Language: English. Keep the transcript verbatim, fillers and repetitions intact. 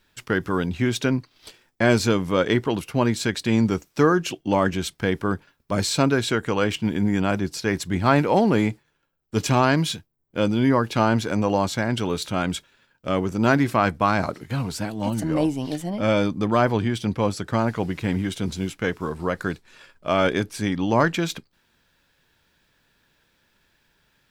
newspaper in Houston. As of uh, April of twenty sixteen, the third largest paper by Sunday circulation in the United States, behind only the Times, uh, the New York Times, and the Los Angeles Times, uh, with the ninety-five buyout. God, it was that long it's ago. It's amazing, isn't it? Uh, the rival Houston Post, the Chronicle, became Houston's newspaper of record. Uh, it's the largest